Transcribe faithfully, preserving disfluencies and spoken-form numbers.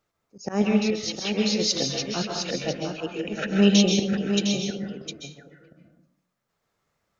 Designers of secure systems, Oxford had copied information information.